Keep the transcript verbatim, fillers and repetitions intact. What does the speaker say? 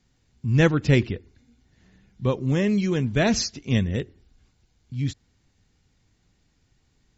never take it. But when you invest in it, you